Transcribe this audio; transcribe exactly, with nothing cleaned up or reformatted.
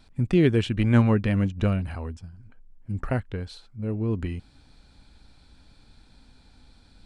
In theory, there should be no more damage done in Howard's End. In practice, there will be.